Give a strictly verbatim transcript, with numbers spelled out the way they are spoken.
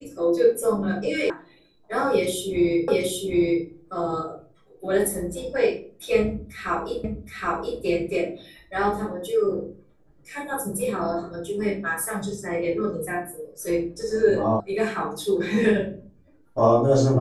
头就中了，因为然后也许也许呃我的成绩会偏好一好一点点，然后他们就看到成绩好了，他们就会马上就是来联络你这样子，所以这就是一个好处。哦，那是。